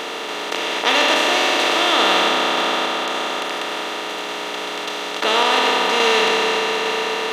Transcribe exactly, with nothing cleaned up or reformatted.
And at the same time, God did